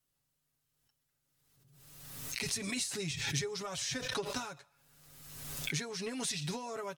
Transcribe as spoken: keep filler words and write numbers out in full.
Keď si myslíš, že už máš všetko tak, že už nemusíš dôverovať